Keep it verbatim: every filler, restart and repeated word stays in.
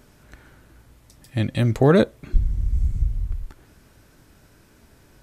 and import it.